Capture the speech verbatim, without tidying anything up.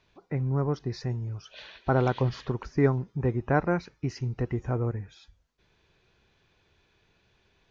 en nuevos diseños para la construcción de guitarras y sintetizadores.